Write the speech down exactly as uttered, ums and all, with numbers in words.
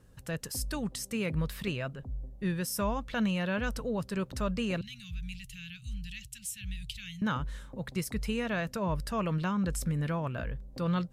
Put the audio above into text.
ett stort steg mot fred. U S A planerar att återuppta delning av militära underrättelser med Ukraina och diskutera ett avtal om landets mineraler. Donald